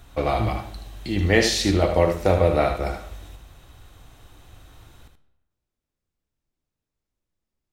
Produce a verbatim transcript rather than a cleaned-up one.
l'ala, i més si la porta badada.